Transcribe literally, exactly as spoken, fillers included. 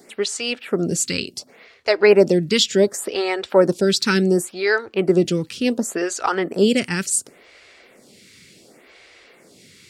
received from the state that rated their districts and, for the first time this year, individual campuses on an A to F's